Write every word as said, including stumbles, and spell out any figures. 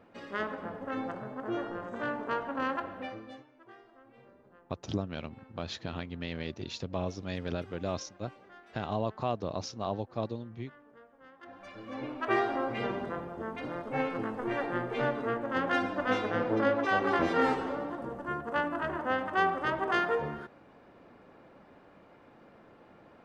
Hatırlamıyorum başka hangi meyveydi. İşte bazı meyveler böyle aslında. He, avokado. Aslında avokadonun büyük